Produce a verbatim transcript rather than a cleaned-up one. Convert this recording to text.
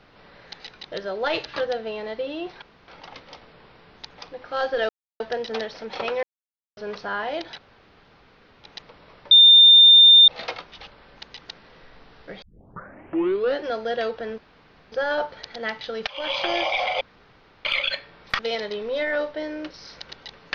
There's a light for the vanity. The closet opens and there's some hangers inside. And the lid opens up and actually flushes. The vanity mirror opens.